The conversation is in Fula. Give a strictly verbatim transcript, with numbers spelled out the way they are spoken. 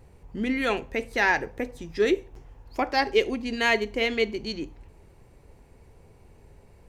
million peccaɗo pecce joyi fotat e ujunnaje temedde ɗiɗi